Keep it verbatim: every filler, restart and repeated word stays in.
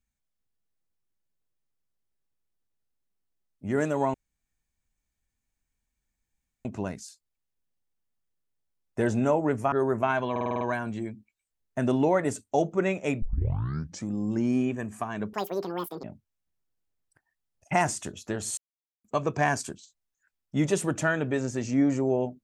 You're in the wrong place. There's no revival, revival around you. And the Lord is opening a door to leave and find a place where you can rest in Him. Pastors, there's of the pastors. You just return to business as usual.